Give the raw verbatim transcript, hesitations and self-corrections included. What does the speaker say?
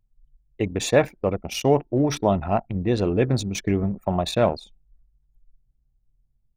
Ik besef dat ik in soad oerslein ha yn dizze libbensbeskriuwing fan mysels.